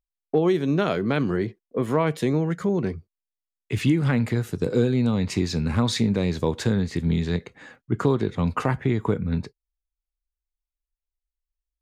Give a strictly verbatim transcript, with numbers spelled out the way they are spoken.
or even no memory of writing or recording. If you hanker for the early nineties and the halcyon days of alternative music, recorded on crappy equipment